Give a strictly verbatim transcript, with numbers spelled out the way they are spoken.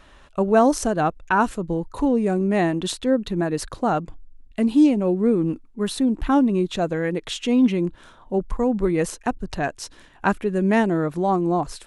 A well-set-up, affable, cool young man disturbed him at his club, and he and O'Roon were soon pounding each other and exchanging opprobrious epithets after the manner of long-lost